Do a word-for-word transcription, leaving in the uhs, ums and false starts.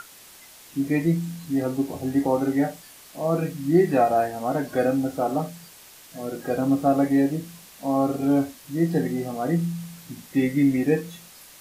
ठीक है जी। ये हल्दी हल्दी पाउडर गया और ये जा रहा है हमारा गरम मसाला, और गरम मसाला गया जी। और ये चल गई हमारी देगी मिर्च,